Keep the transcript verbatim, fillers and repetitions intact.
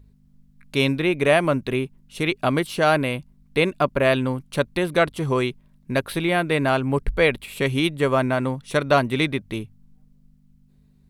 ਕੇਂਦਰੀ ਗ੍ਰਹਿ ਮੰਤਰੀ ਸ਼੍ਰੀ ਅਮਿਤ ਸ਼ਾਹ ਨੇ ਤਿੰਨ ਅਪ੍ਰੈਲ ਨੂੰ ਛੱਤੀਸਗੜ੍ਹ 'ਚ ਹੋਈ ਨਕਸਲੀਆਂ ਦੇ ਨਾਲ ਮੁੱਠਭੇੜ 'ਚ ਸ਼ਹੀਦ ਜਵਾਨਾਂ ਨੂੰ ਸ਼ਰਧਾਂਜਲੀ ਦਿੱਤੀ।